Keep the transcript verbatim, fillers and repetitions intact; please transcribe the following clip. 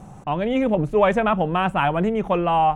อ๋องั้นนี่คือผมซวยใช่ไหมผมมาสายวันที่มีคนรอ